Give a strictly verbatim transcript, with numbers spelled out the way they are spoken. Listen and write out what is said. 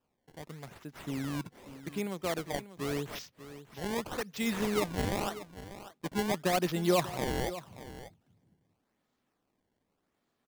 fucking mustard seed. The kingdom of God is like this. Oh, accept Jesus in your heart. The kingdom of God is in your heart.